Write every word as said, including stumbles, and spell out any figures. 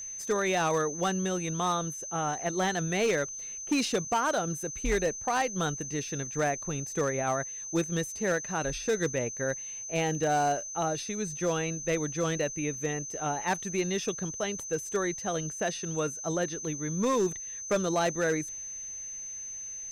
Story Hour, One Million Moms, uh, Atlanta Mayor Keisha Bottoms appeared at Pride Month edition of Drag Queen Story Hour with Miss Terracotta Sugarbaker, and uh, uh, she was joined. They were joined at the event uh, after the initial complaints. The storytelling session was allegedly removed from the library's